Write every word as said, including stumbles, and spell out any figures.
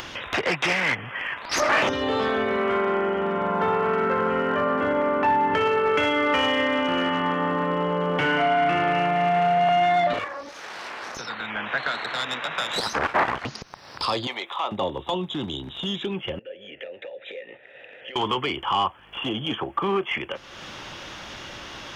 again.他因为看到了方志敏牺牲前的一张照片，有了为他写一首歌曲的